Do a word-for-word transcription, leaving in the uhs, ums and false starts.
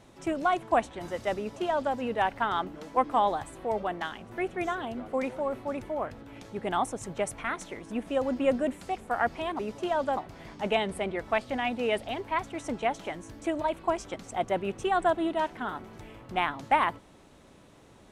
to life questions at W T L W dot com or call us four one nine, three three nine, four four four four. You can also suggest pastors you feel would be a good fit for our panel. W T L W. Again, send your question ideas and pastor suggestions to life questions at W T L W dot com. Now back